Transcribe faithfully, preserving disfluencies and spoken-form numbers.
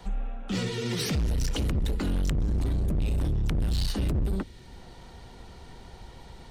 Sabes que tu corazón conmigo no soy tú.